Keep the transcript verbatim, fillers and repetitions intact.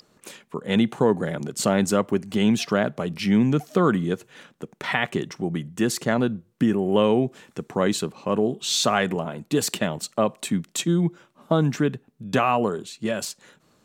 For any program that signs up with GameStrat by June the thirtieth, the package will be discounted below the price of Huddle Sideline. Discounts up to two hundred dollars. Yes,